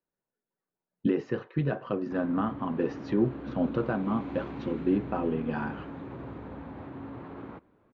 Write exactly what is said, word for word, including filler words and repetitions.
Les circuits d'approvisionnement en bestiaux sont totalement perturbés par les guerres.